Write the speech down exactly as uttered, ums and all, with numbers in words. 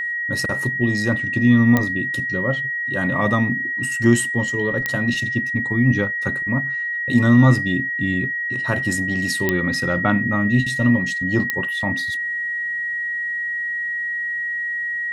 Mesela futbolu izleyen Türkiye'de inanılmaz bir kitle var. Yani adam göğüs sponsor olarak kendi şirketini koyunca takıma e, inanılmaz bir e, herkesin bilgisi oluyor mesela. Ben daha önce hiç tanımamıştım. Yılport Samsun